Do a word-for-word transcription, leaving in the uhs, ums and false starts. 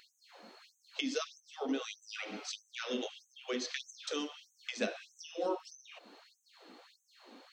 He's up four million. So he's got a little voice to him. He's at four